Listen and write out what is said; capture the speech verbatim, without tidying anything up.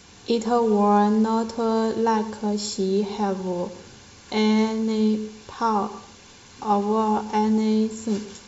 It was not like she had any power over anything.